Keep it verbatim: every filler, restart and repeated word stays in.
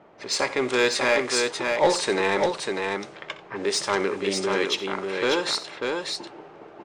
For second vertex, vertex Alt and M, Alt and M, and this time it will be merge back first, first.